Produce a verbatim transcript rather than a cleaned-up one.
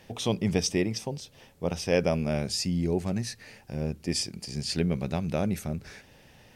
Ook zo'n investeringsfonds, waar zij dan uh, C E O van is. Uh, het is. Het is een slimme madame, daar niet van.